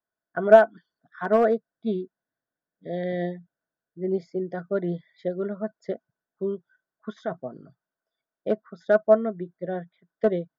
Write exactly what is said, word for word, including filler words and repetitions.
আমরা আরও একটি জিনিস চিন্তা করি, সেগুলো হচ্ছে খুচরা পণ্য। এই খুচরা পণ্য বিক্রয়ের ক্ষেত্রে